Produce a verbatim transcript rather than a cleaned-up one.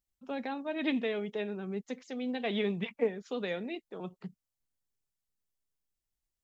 本当は頑張れるんだよみたいなのはめちゃくちゃみんなが言うんで、そうだよねって思って。